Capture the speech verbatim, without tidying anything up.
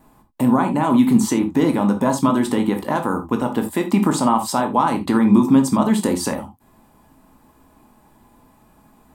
And right now you can save big on the best Mother's Day gift ever with up to fifty percent off site-wide during Movement's Mother's Day sale.